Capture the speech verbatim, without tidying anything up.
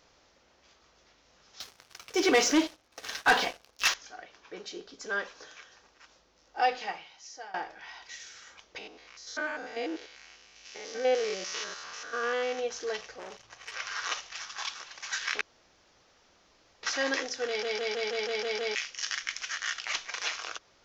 Did you miss me? Okay, sorry, being cheeky tonight. Okay, so pink strawberry. It really is the tiniest little. Turn that into an